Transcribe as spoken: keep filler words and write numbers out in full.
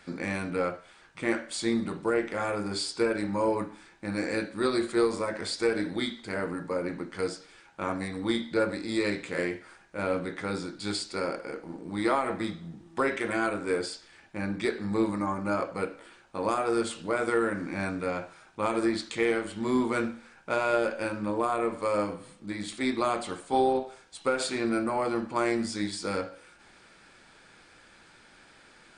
and uh, can't seem to break out of this steady mode, and it, it really feels like a steady week to everybody, because I mean week W E A K, uh, because it just uh, we ought to be breaking out of this and getting moving on up, but a lot of this weather and, and uh, a lot of these calves moving, uh, and a lot of uh, these feedlots are full, especially in the northern plains. These uh,